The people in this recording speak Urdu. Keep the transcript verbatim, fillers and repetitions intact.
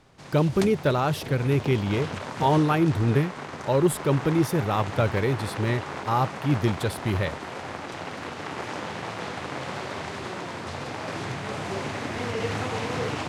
کمپنی تلاش کرنے کے لیے آن لائن ڈھونڈیں اور اس کمپنی سے رابطہ کریں جس میں آپ کی دلچسپی ہے۔